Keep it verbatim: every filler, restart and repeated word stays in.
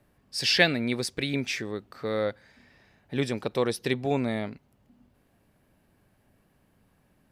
совершенно невосприимчивы к людям, которые с трибуны